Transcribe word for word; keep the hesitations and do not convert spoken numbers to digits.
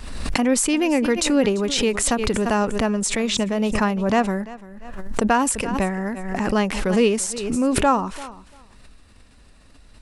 and receiving a gratuity which he accepted without demonstration of any kind whatever, the basket-bearer, at length released, moved off.